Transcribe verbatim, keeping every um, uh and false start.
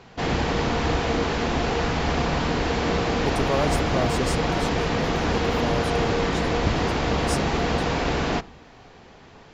It divides the process of decision making into five stages.